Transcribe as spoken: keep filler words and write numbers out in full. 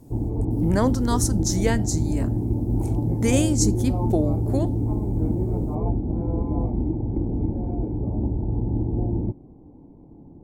não do nosso dia a dia, desde que pouco